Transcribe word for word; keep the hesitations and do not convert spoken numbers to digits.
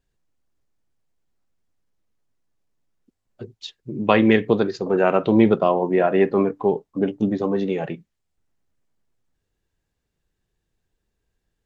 अच्छा भाई, मेरे को तो नहीं समझ आ रहा, तुम ही बताओ अभी यार, ये तो मेरे को बिल्कुल भी समझ नहीं आ रही।